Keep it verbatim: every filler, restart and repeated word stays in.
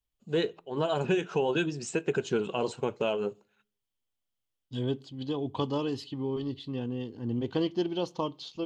Ve onlar arabayı kovalıyor. Biz bisikletle kaçıyoruz ara sokaklardan. Evet, bir de o kadar eski bir oyun için yani hani mekanikleri biraz tartışılabilir